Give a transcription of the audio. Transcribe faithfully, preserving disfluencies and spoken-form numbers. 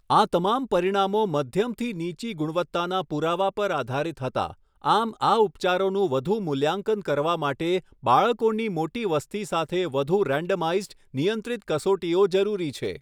આ તમામ પરિણામો મધ્યમથી નીચી ગુણવત્તાના પુરાવા પર આધારિત હતા, આમ આ ઉપચારોનું વધુ મૂલ્યાંકન કરવા માટે બાળકોની મોટી વસ્તી સાથે વધુ રેન્ડમાઇઝ્ડ, નિયંત્રિત કસોટીઓ જરૂરી છે.